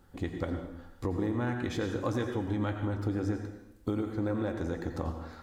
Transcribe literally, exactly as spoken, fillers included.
képpen problémák, és ez azért problémák, mert hogy azért örökre nem lehet ezeket a